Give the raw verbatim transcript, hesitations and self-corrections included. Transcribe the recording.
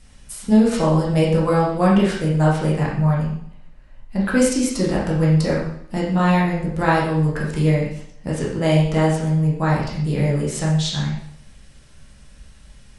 Snowfall had made the world wonderfully lovely that morning, and Christie stood at the window, admiring the bridal look of the earth as it lay dazzlingly white in the early sunshine.